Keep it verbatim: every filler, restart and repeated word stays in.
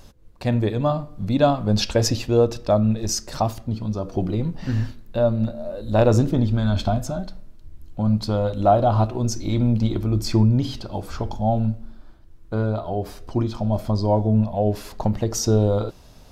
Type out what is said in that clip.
kennen wir immer wieder. Wenn es stressig wird, dann ist Kraft nicht unser Problem. Mhm. Ähm, leider sind wir nicht mehr in der Steinzeit und äh, leider hat uns eben die Evolution nicht auf Schockraum, äh, auf Polytraumaversorgung, auf komplexe